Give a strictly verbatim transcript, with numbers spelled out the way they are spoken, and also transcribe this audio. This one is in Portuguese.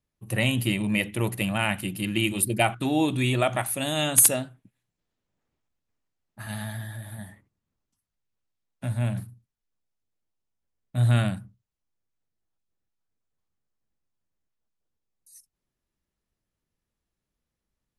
O trem, que, o metrô que tem lá, que, que liga os lugares tudo e ir lá pra França. Ah, aham, aham.